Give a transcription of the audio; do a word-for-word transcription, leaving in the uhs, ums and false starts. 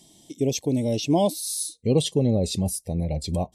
よろしくお願いします。よろしくお願いします。種ラジは